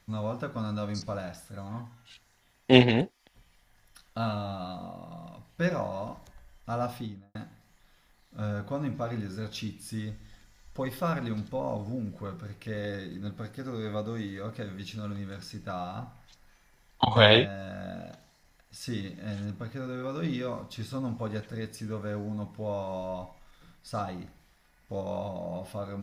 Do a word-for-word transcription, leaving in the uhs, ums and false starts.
una volta quando andavo in palestra, no? Mhm. Ah, però alla fine, eh, quando impari gli esercizi, puoi farli un po' ovunque, perché nel parchetto dove vado io, che è vicino all'università, Ok. eh, sì, eh, nel parchetto dove vado io ci sono un po' di attrezzi dove uno può, sai, può fare